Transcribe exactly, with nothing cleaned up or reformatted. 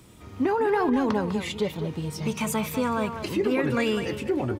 No, no, no, no, no. You should definitely be his name. Because I feel like, weirdly, if you don't want to